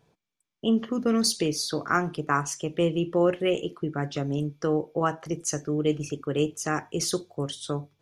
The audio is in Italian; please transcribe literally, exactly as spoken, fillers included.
Includono spesso anche tasche per riporre equipaggiamento o attrezzature di sicurezza e soccorso.